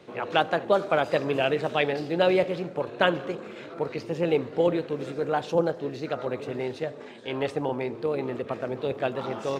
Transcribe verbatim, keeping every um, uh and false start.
La plata actual para terminar esa pavimentación de una vía que es importante porque este es el emporio turístico, es la zona turística por excelencia en este momento en el departamento de Caldas y en todo.